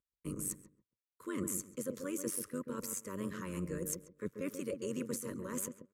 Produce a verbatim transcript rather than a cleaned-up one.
Quince is a place to scoop up stunning high-end goods for fifty to eighty percent less